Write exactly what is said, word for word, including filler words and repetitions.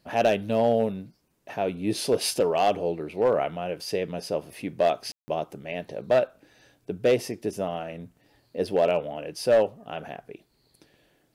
had I known how useless the rod holders were, I might have saved myself a few bucks and bought the Manta. But the basic design is what I wanted, so I'm happy.